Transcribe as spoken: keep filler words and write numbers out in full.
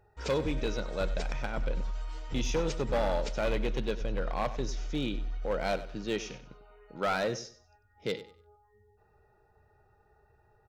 Kobe doesn't let that happen. He shows the ball to either get the defender off his feet or out of position. Rise, hit.